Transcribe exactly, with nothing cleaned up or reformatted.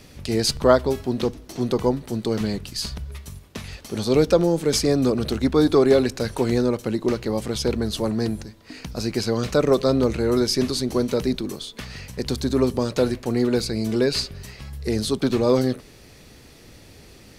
que es crackle punto com punto m x. Pues nosotros estamos ofreciendo, nuestro equipo editorial está escogiendo las películas que va a ofrecer mensualmente, así que se van a estar rotando alrededor de ciento cincuenta títulos. Estos títulos van a estar disponibles en inglés, en subtitulados en español.